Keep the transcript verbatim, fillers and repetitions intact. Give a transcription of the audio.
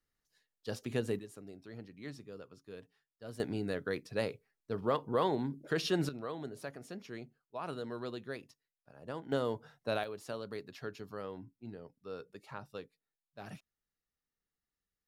Just because they did something three hundred years ago that was good doesn't mean they're great today. The Ro- Rome, Christians in Rome in the second century, a lot of them are really great. But I don't know that I would celebrate the Church of Rome, you know, the, the Catholic Vatican